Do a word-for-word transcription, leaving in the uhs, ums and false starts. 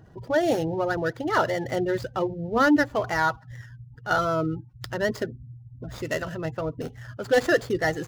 playing while I'm working out. And, and there's a wonderful app. Um, I meant to, oh shoot, I don't have my phone with me. I was going to show it to you guys. It's